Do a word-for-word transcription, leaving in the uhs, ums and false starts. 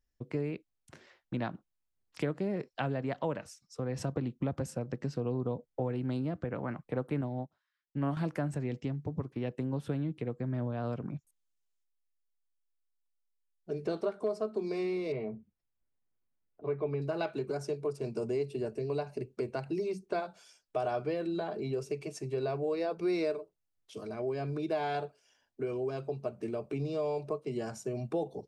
que, mira, creo que hablaría horas sobre esa película a pesar de que solo duró hora y media, pero bueno, creo que no, no nos alcanzaría el tiempo porque ya tengo sueño y creo que me voy a dormir. Entre otras cosas, tú me recomiendas la película cien por ciento. De hecho, ya tengo las crispetas listas para verla y yo sé que si yo la voy a ver, yo la voy a mirar, luego voy a compartir la opinión porque ya sé un poco.